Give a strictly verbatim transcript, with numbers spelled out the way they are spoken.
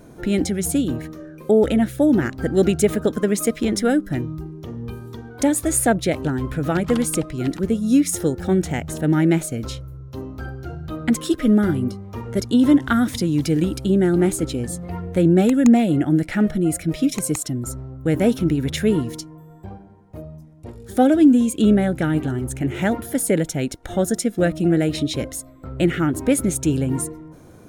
recipient to receive, or in a format that will be difficult for the recipient to open? Does the subject line provide the recipient with a useful context for my message? And keep in mind that even after you delete email messages, they may remain on the company's computer systems where they can be retrieved. Following these email guidelines can help facilitate positive working relationships, enhance business dealings,